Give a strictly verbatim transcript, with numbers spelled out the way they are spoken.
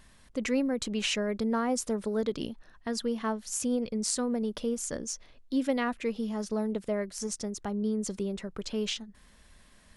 The dreamer, to be sure, denies their validity, as we have seen in so many cases, even after he has learned of their existence by means of the interpretation.